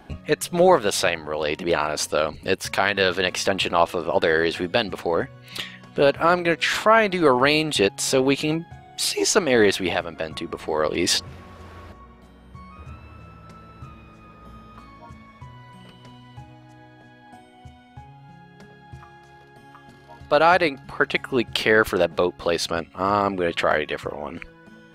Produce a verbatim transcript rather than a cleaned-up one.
It's more of the same, really, to be honest, though. It's kind of an extension off of other areas we've been before. But I'm going to try to arrange it so we can see some areas we haven't been to before, at least. But I didn't particularly care for that boat placement. I'm going to try a different one.